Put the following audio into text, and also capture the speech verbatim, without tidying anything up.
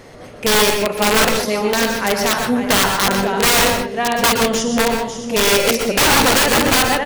que por favor se unan a esa junta arbitral de consumo que es totalmente